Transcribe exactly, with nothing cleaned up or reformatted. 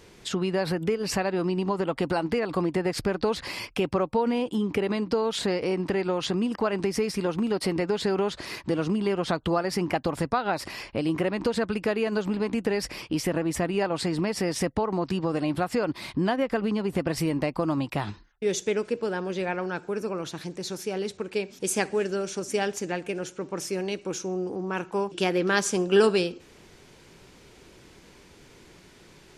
Subidas del salario mínimo, de lo que plantea el comité de expertos, que propone incrementos eh, entre los mil cuarenta y seis y los mil ochenta y dos euros de los mil euros actuales en catorce pagas. El incremento se aplicaría en dos mil veintitrés y se revisaría a los seis meses eh, por motivo de la inflación. Nadia Calviño, vicepresidenta económica. Yo espero que podamos llegar a un acuerdo con los agentes sociales, porque ese acuerdo social será el que nos proporcione pues un, un marco que además englobe